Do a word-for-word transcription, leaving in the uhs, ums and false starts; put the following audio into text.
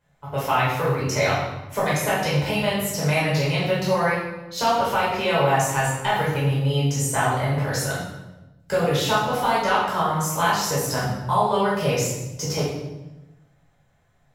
Shopify for retail. From accepting payments to managing inventory, Shopify P O S has everything you need to sell in person. Go to shopify dot com slash system, all lowercase, to take